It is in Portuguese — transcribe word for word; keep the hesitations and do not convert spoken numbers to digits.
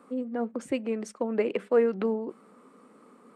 E não conseguindo esconder. Foi o do